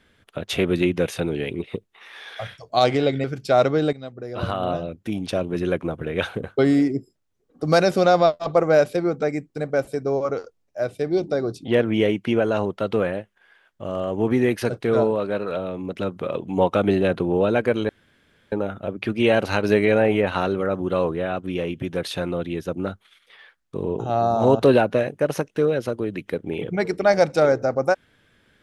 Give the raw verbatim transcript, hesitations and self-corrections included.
हाँ, छह बजे ही दर्शन हो जाएंगे। अब तो आगे लगने फिर चार बजे लगना पड़ेगा लाइन में ना। हाँ, तीन चार बजे लगना पड़ेगा। कोई, तो मैंने सुना वहां पर वैसे भी होता है कि इतने पैसे दो, और ऐसे भी होता है कुछ। यार वीआईपी वाला होता तो है। अ, वो भी देख सकते अच्छा। हो अगर अ, मतलब अ, मौका मिल जाए तो वो वाला कर लेना। अब क्योंकि यार हर जगह ना ये हाल बड़ा बुरा हो गया है, आप वीआईपी दर्शन और ये सब ना, तो हो हाँ, तो जाता है, कर सकते हो, ऐसा कोई दिक्कत नहीं है। उसमें कितना खर्चा होता है पता है?